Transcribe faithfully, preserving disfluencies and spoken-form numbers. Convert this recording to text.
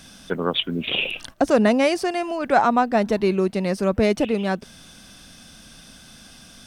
ကျွန်တော်ဆွေးနွေးအဲ့ဆိုနိုင်ငံရေးဆွေးနွေးမှုအတွက်အာမခံချက်တွေလိုချင်နေဆိုတော့ဘယ်ချက်တွေများ